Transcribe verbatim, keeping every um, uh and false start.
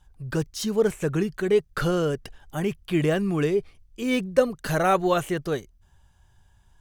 गच्चीवर सगळीकडे खत आणि किड्यांमुळे एकदम खराब वास येतोय.